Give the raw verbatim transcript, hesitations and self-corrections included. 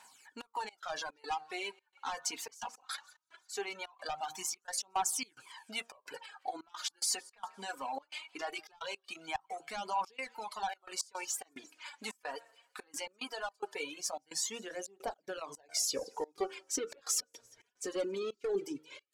ne connaîtra jamais la paix, a-t-il fait savoir. Soulignant la participation massive du peuple aux marches de ce quatre novembre, il a déclaré qu'il n'y a aucun danger contre la révolution islamique, du fait que les ennemis de notre pays sont déçus du résultat de leurs actions contre ces personnes. Ces ennemis qui ont dit